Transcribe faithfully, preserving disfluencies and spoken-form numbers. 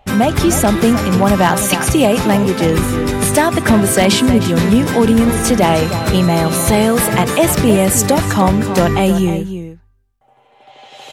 Make you something in one of our sixty-eight languages. Start the conversation with your new audience today. Email sales at s b s dot com dot a u.